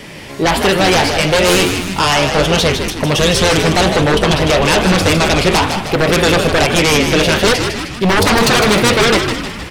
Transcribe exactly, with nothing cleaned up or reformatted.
Las tres rayas, en vez de ir a, pues no sé, como suelen ser horizontales, pues me gusta más en diagonal, como esta misma camiseta, que por cierto yo soy por aquí de, de Los Ángeles, y me gusta mucho la combinación de colores.